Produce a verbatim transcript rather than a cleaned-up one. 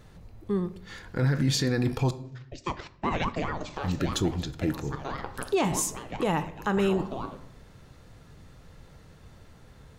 Mm. And have you seen any positive... You've been talking to the people? Yes, yeah. I mean...